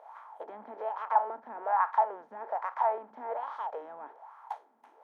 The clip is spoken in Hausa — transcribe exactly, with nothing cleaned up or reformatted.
Idan ka je gidan Makama a Kano za ka ga kayan tarihi da yawa.